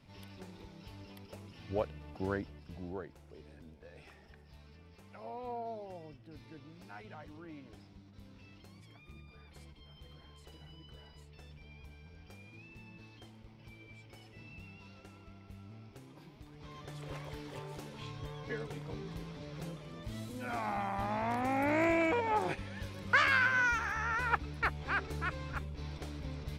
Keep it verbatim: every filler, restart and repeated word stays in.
What great, great way to end the day. Oh, good, good night, Irene. He's got me in the grass. Get out of the grass. Get out of the grass. Barely going to. Ah!